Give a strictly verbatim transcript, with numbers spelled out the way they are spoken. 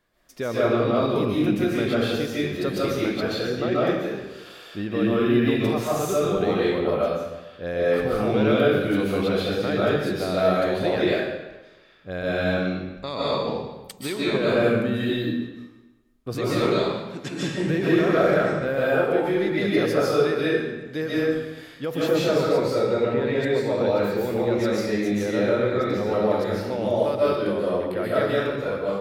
Ronaldo inte till Manchester City utan till Manchester United. Vi var ju då passade på det i år att eh, kommer över från Manchester United där jag tar det. Ja, det gjorde vi. Vad sa du? Det gjorde jag. Och vi vet alltså det jag får känna också att den regeringen som var därifrån ganska initierade, ganska skadad utav olika agenter.